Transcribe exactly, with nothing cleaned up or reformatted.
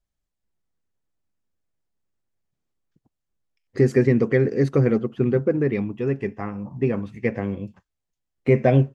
Si es que siento que el escoger otra opción dependería mucho de qué tan, digamos que qué tan, qué tan